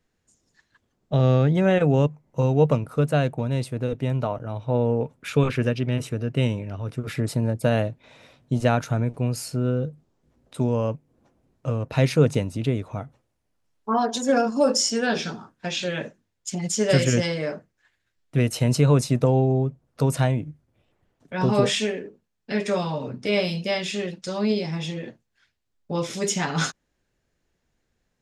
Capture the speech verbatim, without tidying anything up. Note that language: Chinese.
呃，因为我呃我本科在国内学的编导，然后硕士在这边学的电影，然后就是现在在一家传媒公司做呃拍摄剪辑这一块儿，哦，这是后期的是吗？还是前期的一就是些也有？对前期后期都都参与然后都做。是那种电影、电视、综艺，还是我肤浅了？